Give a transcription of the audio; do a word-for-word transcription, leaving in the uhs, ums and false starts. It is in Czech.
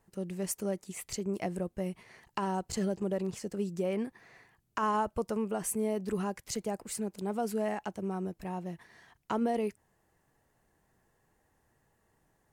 to dvě století střední Evropy a přehled moderních světových dějin. A potom vlastně druhák, třeťák už se na to navazuje a tam máme právě Ameriku.